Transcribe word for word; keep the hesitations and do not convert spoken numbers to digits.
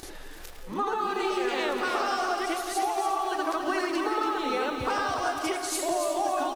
Money and politics for the completely money and politics for